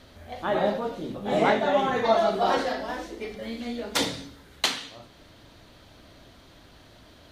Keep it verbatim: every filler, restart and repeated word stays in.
Ai, vai um pouquinho. Vai, vai, vai. Um negócio abaixa, abaixa, que trem meio.